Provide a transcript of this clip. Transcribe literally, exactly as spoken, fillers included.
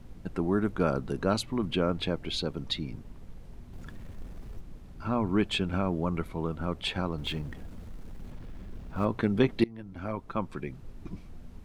at the Word of God, the Gospel of John, chapter seventeen. How rich and how wonderful and how challenging, how convicting and how comforting.